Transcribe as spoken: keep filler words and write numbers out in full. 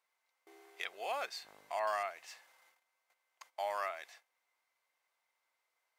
It was. All right. All right.